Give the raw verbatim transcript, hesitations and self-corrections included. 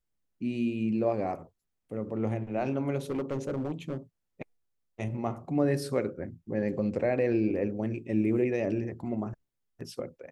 y lo agarro. Pero por lo general no me lo suelo pensar mucho. Es más como de suerte. De encontrar el, el buen, el libro ideal es como más de suerte.